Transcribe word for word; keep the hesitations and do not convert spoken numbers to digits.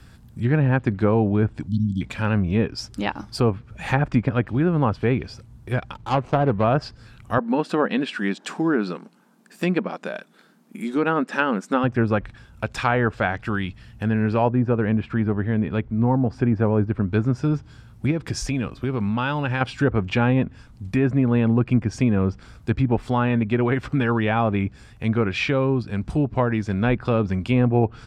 you're going to have to go with the economy is. Yeah. So if half the, like we live in Las Vegas, outside of us, our most of our industry is tourism. Think about that. You go downtown, it's not like there's like a tire factory and then there's all these other industries over here. And like normal cities have all these different businesses. We have casinos. We have a mile and a half strip of giant Disneyland looking casinos that people fly in to get away from their reality and go to shows and pool parties and nightclubs and gamble.